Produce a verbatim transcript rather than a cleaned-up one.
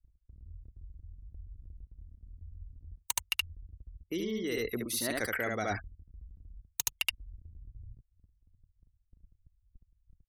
Eyi yɛ ebusua kakraba.